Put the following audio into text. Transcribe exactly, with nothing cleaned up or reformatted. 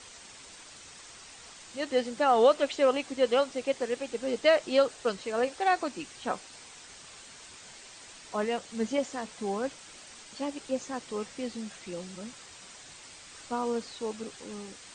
Meu Deus, então a outra que esteve ali com o dele, não sei o que, de repente, até, e ele, pronto, chega lá e encarar contigo. Tchau. Olha, mas esse ator, já vi que esse ator fez um filme que fala sobre uh,